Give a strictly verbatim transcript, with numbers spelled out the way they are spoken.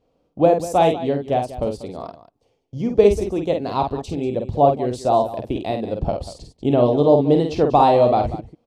website you're guest posting on. You basically get an opportunity to plug yourself at the end of the post. You know, a little miniature bio about